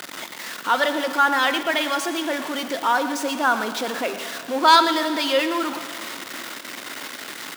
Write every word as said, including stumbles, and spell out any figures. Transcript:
அவர்களுக்கான அடிப்படை வசதிகள் குறித்து ஆய்வு செய்த அமைச்சர்கள் முகாமில் இருந்த எழுநூறு